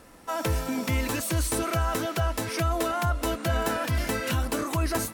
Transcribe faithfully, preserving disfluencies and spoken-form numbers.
Белгісіз сұрағы да жауабы да тағдыр ғой жас